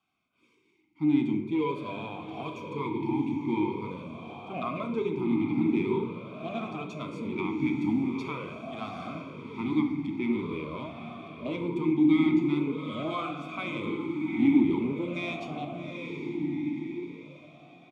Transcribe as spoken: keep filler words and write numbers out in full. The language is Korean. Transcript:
하늘에 좀 띄어서 더 축하하고 더 기뻐하는 좀 낭만적인 단어이기도 한데요. 오늘은 그렇진 않습니다. 앞에 정찰이라는 단어가 붙기 때문인데요. 미국 정부가 지난 이월 사일 미국 영공에 진입